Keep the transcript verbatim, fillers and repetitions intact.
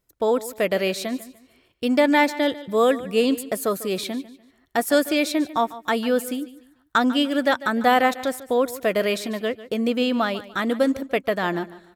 sports federations, international world games association, association of IOC, അംഗീകൃത അന്താരാഷ്ട്ര sports ഫെഡറേഷനുകൾ എന്നിവയുമായി അനുബന്ധപ്പെട്ടതാണ്